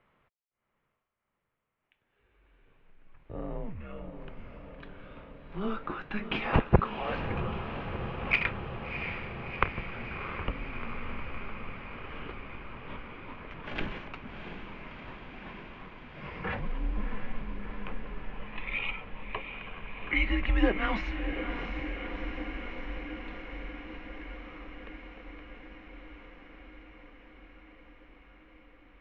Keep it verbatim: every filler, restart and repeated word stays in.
Look what the cat caught. Are you gonna give me that mouse?